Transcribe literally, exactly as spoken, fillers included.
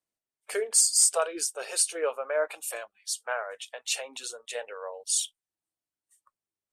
Koontz studies the history of American families, marriage, and changes in gender roles.